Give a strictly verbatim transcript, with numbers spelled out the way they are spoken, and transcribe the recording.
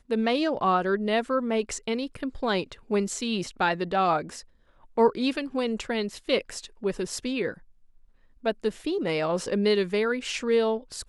The male otter never makes any complaint when seized by the dogs, or even when transfixed with a spear. But the females emit a very shrill,